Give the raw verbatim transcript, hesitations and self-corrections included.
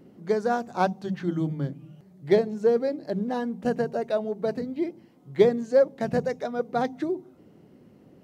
ገዛት አትችሉም ገንዘብን እናንተ ተጠቀሙበት እንጂ ገንዘብ ከተጠቀመባችሁ